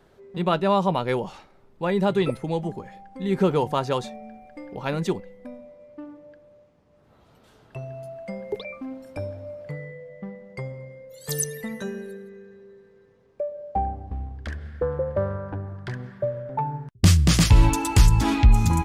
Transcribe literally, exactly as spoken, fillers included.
你把电话号码给我，万一他对你图谋不轨，立刻给我发消息，我还能救你。